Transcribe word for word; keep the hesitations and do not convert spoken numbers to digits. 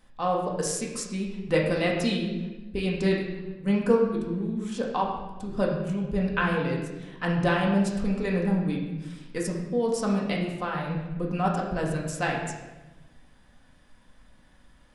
of a sixty décolleté, painted, wrinkled with rouge up to her drooping eyelids and diamonds twinkling in her wig, is wholesome and edifying, but not a pleasant sight.